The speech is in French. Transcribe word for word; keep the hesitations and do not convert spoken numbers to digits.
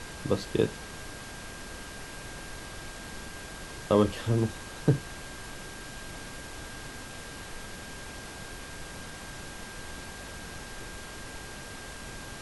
Basket. Ah ouais, carrément.